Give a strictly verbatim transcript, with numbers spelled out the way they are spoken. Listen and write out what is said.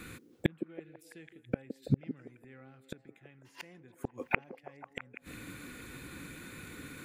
Integrated circuit-based memory thereafter became the standard for arcade and